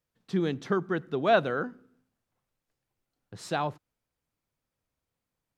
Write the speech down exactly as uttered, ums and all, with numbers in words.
to interpret the weather, a south